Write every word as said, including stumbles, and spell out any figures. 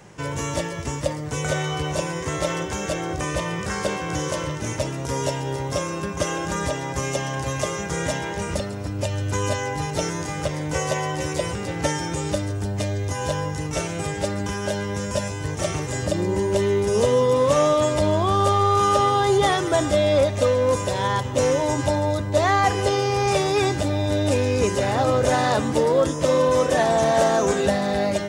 Rambut